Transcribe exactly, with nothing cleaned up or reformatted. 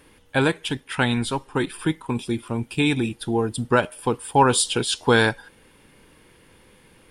Electric trains operate frequently from Keighley towards Bradford Forrester Square.